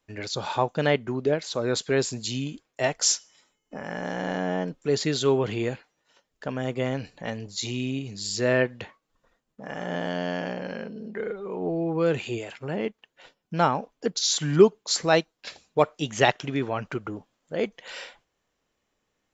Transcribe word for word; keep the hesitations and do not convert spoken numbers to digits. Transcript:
So how can I do that? So I just press G X and places over here. Come again and G Z and over here, right? Now it looks like what exactly we want to do, right?